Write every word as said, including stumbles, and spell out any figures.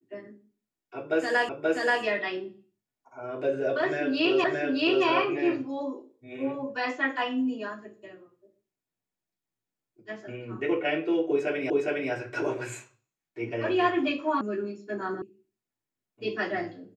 अब बस चला, अब बस चला गया टाइम। हाँ बस अब बस मैं ये बस मैं ये बस है कि वो वो वैसा टाइम नहीं आ सकता है वापस। हम्म देखो टाइम तो कोई सा भी नहीं कोई सा भी नहीं आ सकता वापस, देखा जाए। और यार देखो हम रूल्स बनाना देखा जाए तो